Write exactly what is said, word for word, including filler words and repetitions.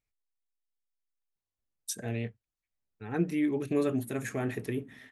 يعني عندي وجهة نظر مختلفة شوية عن الحتة دي.